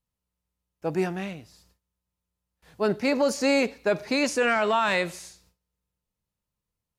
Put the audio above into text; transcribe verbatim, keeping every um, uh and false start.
They'll be amazed. When people see the peace in our lives,